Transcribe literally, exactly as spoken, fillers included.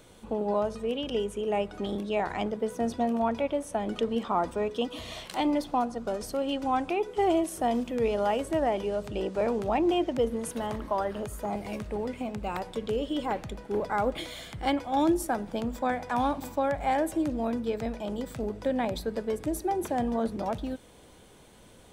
who was very lazy like me. Yeah, and the businessman wanted his son to be hardworking and responsible, so he wanted his son to realize the value of labor. One day the businessman called his son and told him that today he had to go out and own something, for uh, for else he won't give him any food tonight. So the businessman's son was not used